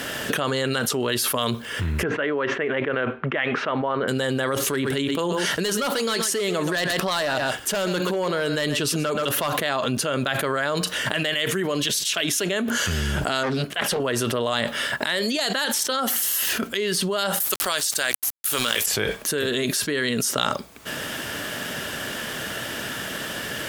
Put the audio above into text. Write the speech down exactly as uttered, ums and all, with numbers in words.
come in. That's always fun because mm. they always think they're going to gank someone and then there are three, three people. people. And there's nothing like seeing a red player turn the corner and then just knock the fuck out and turn back around and then everyone just chasing him. Mm. Um, that's always a delight. And yeah, that stuff is worth the price tag for me to experience that.